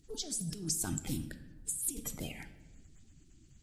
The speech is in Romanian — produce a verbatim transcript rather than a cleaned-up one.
Just do something. Sit there.